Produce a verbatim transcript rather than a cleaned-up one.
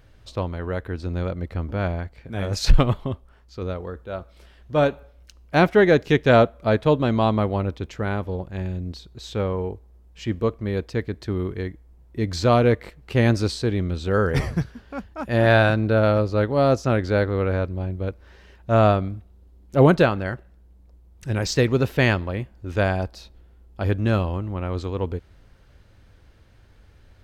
install my records, and they let me come back. Nice. Uh, so, so that worked out. But after I got kicked out, I told my mom I wanted to travel, and so she booked me a ticket to e- exotic Kansas City, Missouri. And uh, I was like, well, that's not exactly what I had in mind, but um, I went down there, and I stayed with a family that I had known when I was a little bit